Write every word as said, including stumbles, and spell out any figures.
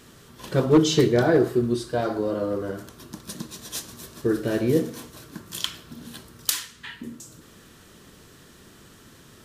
Acabou de chegar, eu fui buscar agora lá na portaria.